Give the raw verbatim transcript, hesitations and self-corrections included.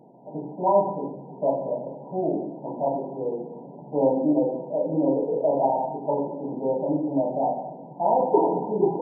I mean, slightly better at all competitive for, you know, uh, you know, about the culture to work, anything like that. I actually